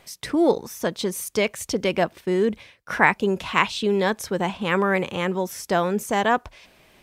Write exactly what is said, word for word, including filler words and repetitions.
Tools such as sticks to dig up food, cracking cashew nuts with a hammer and anvil stone setup,